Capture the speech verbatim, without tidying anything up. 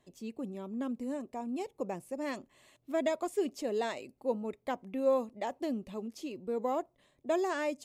vị trí của nhóm năm thứ hạng cao nhất của bảng xếp hạng và đã có sự trở lại của một cặp duo đã từng thống trị Billboard, đó là ai